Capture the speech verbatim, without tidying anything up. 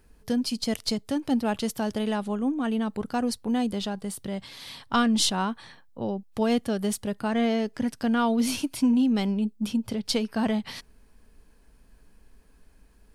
Cercetând și cercetând pentru acest al treilea volum, Alina Purcaru, spuneai deja despre Anșa, o poetă despre care cred că n-a auzit nimeni dintre cei care